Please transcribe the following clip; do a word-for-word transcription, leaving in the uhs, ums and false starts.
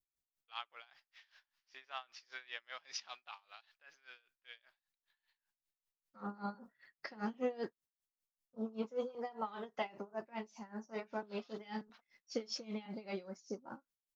拉过来，实际上其实也没有很想打了，但是对。嗯，可能是你最近在忙着歹毒的赚钱，所以说没时间去训练这个游戏吧。